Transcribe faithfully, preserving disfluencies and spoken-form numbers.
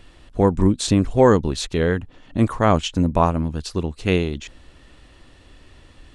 Poor brute seemed horribly scared and crouched in the bottom of its little cage.